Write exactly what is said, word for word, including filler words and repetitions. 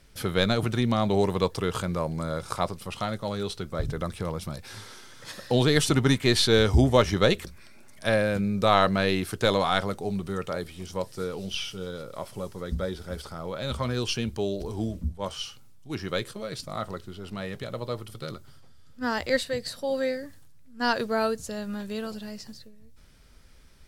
verwennen. Over drie maanden horen we dat terug en dan uh, gaat het waarschijnlijk al een heel stuk beter. Dankjewel eens mee. Onze eerste rubriek is uh, Hoe was je week? En daarmee vertellen we eigenlijk om de beurt eventjes wat uh, ons uh, afgelopen week bezig heeft gehouden. En gewoon heel simpel, hoe was, hoe is je week geweest eigenlijk? Dus Esmee, heb jij daar wat over te vertellen? Nou, eerste week school weer. Nou, überhaupt uh, mijn wereldreis natuurlijk.